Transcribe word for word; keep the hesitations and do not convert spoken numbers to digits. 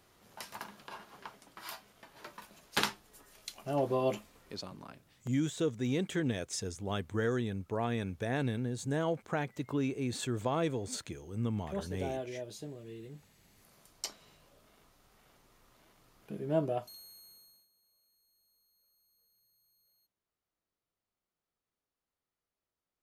Now aboard. Is online. Use of the internet, says librarian Brian Bannon, is now practically a survival skill in the modern age. Of course the diary have a similar reading. But remember,